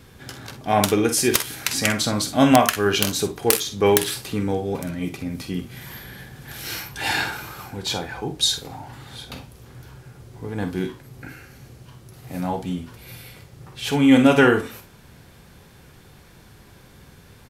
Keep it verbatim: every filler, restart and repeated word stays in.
Um, but let's see if Samsung's unlocked version supports both T-Mobile and A T and T, which I hope so. So we're gonna boot, and I'll be showing you another